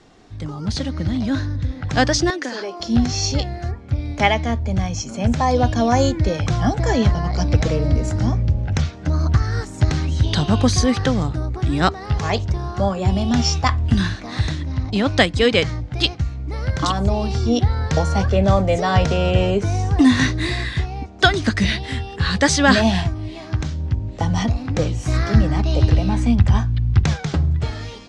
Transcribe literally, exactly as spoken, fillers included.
でも面白くないよ。私なんかそれ禁止。からかってないし、先輩は可愛いって何回言えば分かってくれるんですか？タバコ吸う人は嫌。はい、もうやめました。酔った勢いであの日お酒飲んでないです。とにかく私はねえ、黙って好きになってくれませんか？